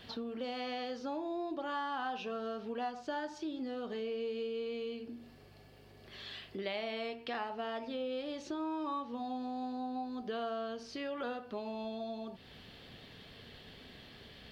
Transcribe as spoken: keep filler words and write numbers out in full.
Sous les ombrages, vous l'assassinerez. Les cavaliers s'en vont de sur le pont.